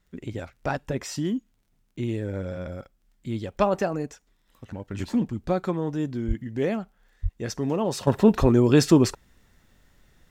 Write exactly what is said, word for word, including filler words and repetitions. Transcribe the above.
et il n'y a pas de taxi, et il euh, n'y a pas Internet. Je me rappelle du coup, on ne peut pas commander de Uber, et à ce moment-là, on se rend compte qu'on est au resto, parce que